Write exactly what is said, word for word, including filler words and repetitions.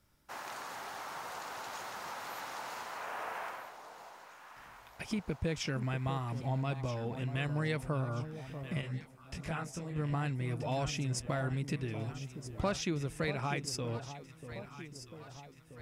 I keep a picture of my mom on my bow in memory of her and to constantly remind me of all she inspired me to do. Plus, she was afraid of heights, so